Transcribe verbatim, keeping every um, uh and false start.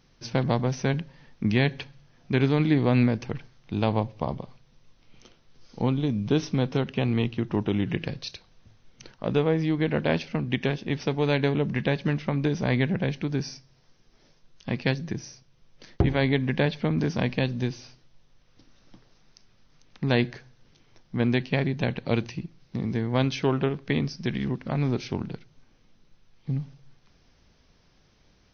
That's why Baba said, get, there is only one method, love of Baba. Only this method can make you totally detached. Otherwise you get attached from detached. If suppose I develop detachment from this, I get attached to this. I catch this. If I get detached from this, I catch this. Like when they carry that arthi, the one shoulder pains, they root another shoulder. You know.